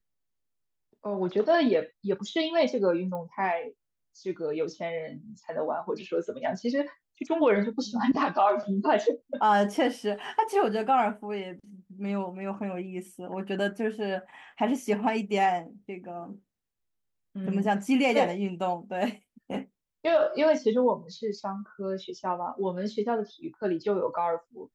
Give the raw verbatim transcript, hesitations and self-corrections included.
呃，我觉得也也不是因为这个运动太这个有钱人才能玩，或者说怎么样，其实就中国人就不喜欢打高尔夫吧，这个。啊，确实，啊，其实我觉得高尔夫也没有没有很有意思，我觉得就是还是喜欢一点这个怎么嗯，讲激烈一点的对，运动，对。因为因为其实我们是商科学校嘛，我们学校的体育课里就有高尔夫，